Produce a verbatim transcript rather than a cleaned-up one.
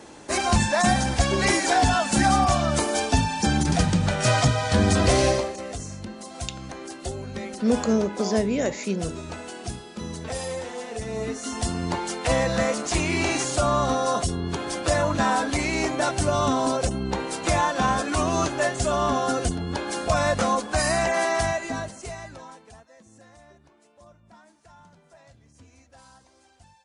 Ну-ка, позови Афину.